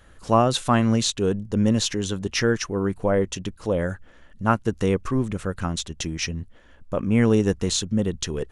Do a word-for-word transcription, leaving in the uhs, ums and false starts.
clause finally stood, the ministers of the church were required to declare, not that they approved of her constitution, but merely that they submitted to it.